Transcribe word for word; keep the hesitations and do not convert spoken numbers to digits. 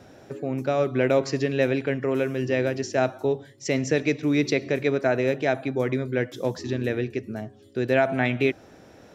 Phone का, और blood oxygen level controller मिल जाएगा जिससे आपको सेंसर के थ्रू ये चेक करके बता देगा कि आपकी बॉडी में ब्लड ऑक्सीजन लेवल कितना है। तो इधर आप नाइन्टी एट